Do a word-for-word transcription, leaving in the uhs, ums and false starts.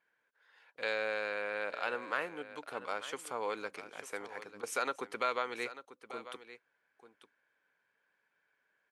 آآ أنا معايا النوت بوك هابقى أشوفها وأقول لك الأسامي الحاجات، بس أنا كنت بقى باعمل إيه، كنت